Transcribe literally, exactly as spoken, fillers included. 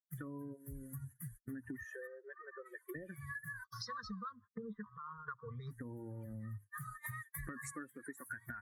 το με τους με, με τον Λεκλέρ. Σε ένα συμβάν που είχε πάρα πολύ το πρώτη φορά στο στο κατά.